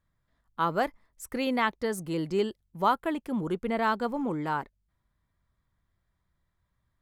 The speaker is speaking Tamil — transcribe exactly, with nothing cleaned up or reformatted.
அவர் ஸ்கிரீன் ஆக்டர்ஸ் கில்டில் வாக்களிக்கும் உறுப்பினராகவும் உள்ளார்.